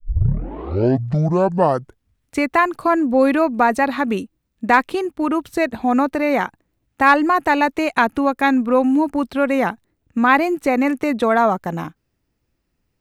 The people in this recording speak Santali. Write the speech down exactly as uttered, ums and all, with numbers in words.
ᱫᱩᱨᱟᱵᱟᱫᱽ ᱪᱮᱛᱟᱱ ᱠᱷᱚᱱ ᱵᱷᱳᱭᱨᱚᱵᱽ ᱵᱟᱡᱟᱨ ᱦᱟᱹᱵᱤᱡ ᱫᱟᱹᱠᱷᱤᱱ ᱯᱩᱨᱩᱵ ᱥᱮᱫ ᱦᱚᱱᱚᱛ ᱨᱮᱭᱟᱜ ᱛᱟᱞᱢᱟ ᱛᱟᱞᱟᱛᱮ ᱟᱹᱛᱩ ᱟᱠᱟᱱ ᱵᱨᱚᱦᱢᱚᱯᱩᱛᱨᱚ ᱨᱮᱭᱟᱜ ᱢᱟᱨᱮᱱ ᱪᱮᱱᱮᱞ ᱛᱮ ᱡᱚᱲᱟᱣ ᱟᱠᱟᱱᱟ ᱾